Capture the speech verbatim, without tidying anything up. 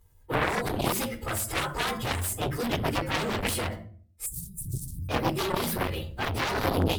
Local music plus top podcasts included with your Prime membership. Everything newsworthy by downloading